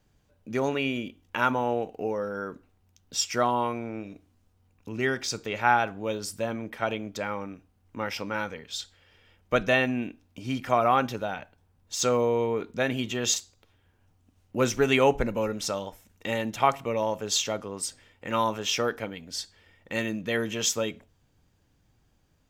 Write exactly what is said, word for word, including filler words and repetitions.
The only ammo or strong lyrics that they had was them cutting down Marshall Mathers. But then he caught on to that. So then he just was really open about himself and talked about all of his struggles and all of his shortcomings. And they were just like